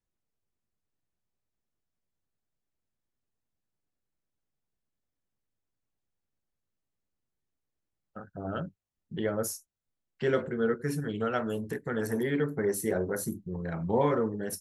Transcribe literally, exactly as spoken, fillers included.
Ajá. Digamos que lo primero que se me vino a la mente con ese libro fue sí, algo así como de amor o una